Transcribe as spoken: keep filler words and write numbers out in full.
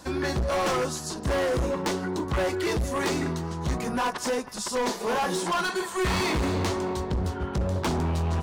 Us today, we're breaking free. You cannot take the soul, but I just wanna be free.